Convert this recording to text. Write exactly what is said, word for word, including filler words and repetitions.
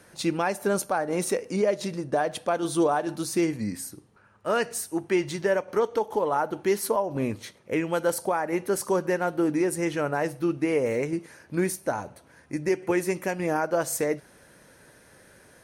de mais transparência e agilidade para o usuário do serviço. Antes, o pedido era protocolado pessoalmente em uma das quarenta coordenadorias regionais do D R no estado e depois encaminhado à sede.